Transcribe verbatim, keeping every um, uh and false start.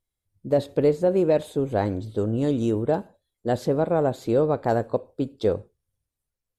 Després de diversos anys d'unió lliure, la seva relació va cada cop pitjor.